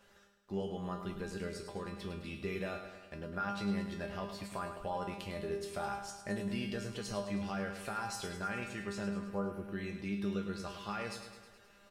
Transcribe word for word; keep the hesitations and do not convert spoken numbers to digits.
global monthly visitors according to Indeed data, and a matching engine that helps you find quality candidates fast. And Indeed doesn't just help you hire faster. ninety-three percent of employers agree Indeed delivers the highest